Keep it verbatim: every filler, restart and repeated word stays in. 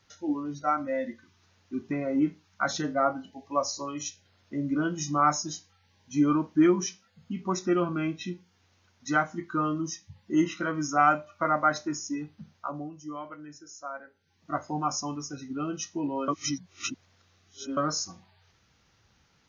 colônias da América. Eu tenho aí a chegada de populações em grandes massas de europeus e, posteriormente, de africanos escravizados para abastecer a mão de obra necessária para a formação dessas grandes colônias de exploração.